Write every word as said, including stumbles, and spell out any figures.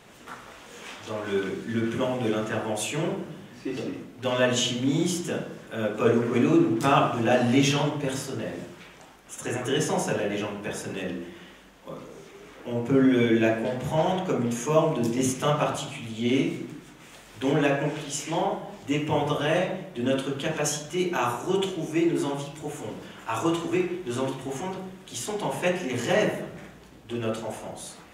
dans le, le plan de l'intervention. Si, si. Dans l'Alchimiste, euh, Paulo Coelho nous parle de la légende personnelle. C'est très intéressant ça, la légende personnelle. Euh, on peut le, la comprendre comme une forme de destin particulier dont l'accomplissement dépendrait de notre capacité à retrouver nos envies profondes, à retrouver nos envies profondes qui sont en fait les rêves de notre enfance.